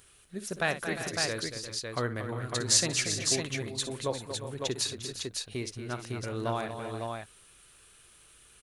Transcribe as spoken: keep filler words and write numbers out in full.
If the bad critic says, I remember when to the century, the century, Locke or Richardson, here's nothing but a liar, a liar.